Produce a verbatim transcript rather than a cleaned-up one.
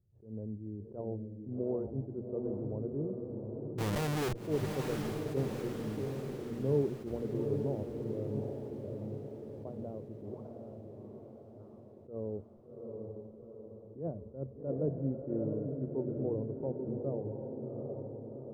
and then you delve more into the stuff that you want to do. Yeah. And you explore the stuff that you don't really know if you want to do it or not, and then um, find out if you want. So, yeah, that, that led you to, to focus more on the props themselves.